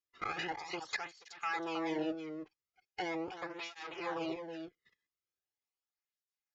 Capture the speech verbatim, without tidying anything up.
I had to trust the timing and, and, and really